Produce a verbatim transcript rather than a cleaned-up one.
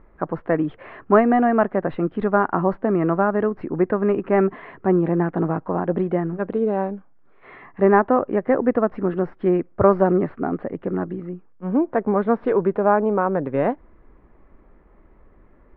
a postelích. Moje jméno je Markéta Šenkýřová a hostem je nová vedoucí ubytovny IKEM, paní Renáta Nováková. Dobrý den. Dobrý den. Renáto, jaké ubytovací možnosti pro zaměstnance IKEM nabízí? Mhm, tak možnosti ubytování máme dvě.